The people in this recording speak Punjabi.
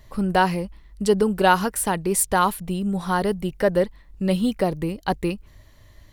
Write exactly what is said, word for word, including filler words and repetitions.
ਹੁੰਦਾ ਹੈ ਜਦੋਂ ਗ੍ਰਾਹਕ ਸਾਡੇ ਸਟਾਫ ਦੀ ਮੁਹਾਰਤ ਦੀ ਕਦਰ ਨਹੀਂ ਕਰਦੇ ਅਤੇ